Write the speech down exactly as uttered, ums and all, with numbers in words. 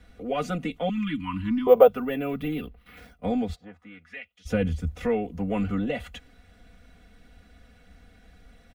wasn't the only one who knew about the Renault deal, almost as if the exec decided to throw the one who left